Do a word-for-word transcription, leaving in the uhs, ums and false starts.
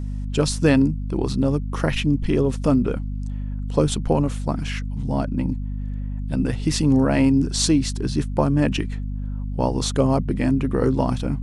Just then there was another crashing peal of thunder, close upon a flash of lightning, and the hissing rain ceased as if by magic, while the sky began to grow lighter